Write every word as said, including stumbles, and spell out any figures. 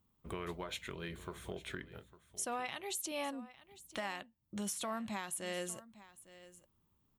go to Westerly for full treatment. So I understand that the storm passes